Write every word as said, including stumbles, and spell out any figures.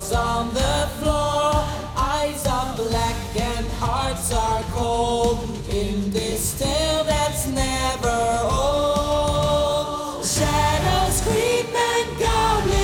On the floor, eyes are black and hearts are cold. In this tale that's never old, shadows creep and goblins